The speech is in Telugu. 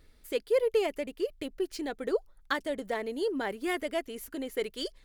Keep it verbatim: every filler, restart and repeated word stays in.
సెక్యూరిటీ అతడికి టిప్ ఇచ్చినప్పుడు, అతడు దానిని మర్యాదగా తీసుకునేసరికి